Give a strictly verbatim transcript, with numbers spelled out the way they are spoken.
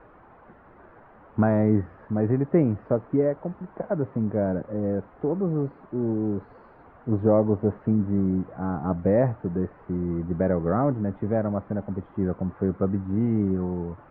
Mas, mas ele tem, só que é complicado, assim, cara. É, todos os, os, os jogos, assim, de a, aberto desse, de Battleground, né, tiveram uma cena competitiva, como foi o P U B G, o